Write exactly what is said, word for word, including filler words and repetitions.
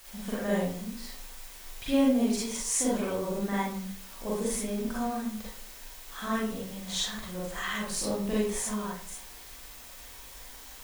For a moment, Pierre noticed several other men of the same kind, hiding in the shadow of the house on both sides.